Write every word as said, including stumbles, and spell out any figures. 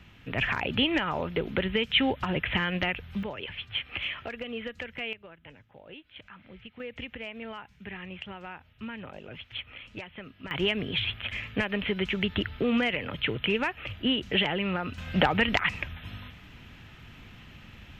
Dar Hajdin, a ovde u Brzeću Aleksandar Bojović. Organizatorka je Gordana Kojić, a muziku je pripremila Branislava Manojlović. Ja sam Marija Mišić. Nadam se da ću biti umereno ćutljiva i želim vam dobar dan.